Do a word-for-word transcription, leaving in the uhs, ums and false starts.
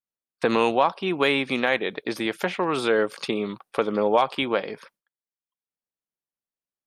The Milwaukee Wave United is the official reserve team for the Milwaukee Wave.